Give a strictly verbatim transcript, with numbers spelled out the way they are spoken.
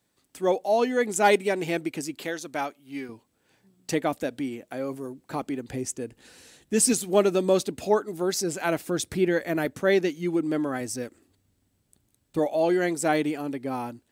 Throw all your anxiety on him because he cares about you. Take off that B. I over copied and pasted. This is one of the most important verses out of First Peter, and I pray that you would memorize it. Throw all your anxiety onto God